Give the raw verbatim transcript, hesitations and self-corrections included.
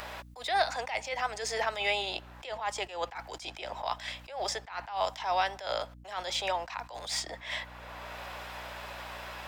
我觉得很感谢他们，就是他们愿意电话借给我打国际电话，因为我是打到台湾的银行的信用卡公司。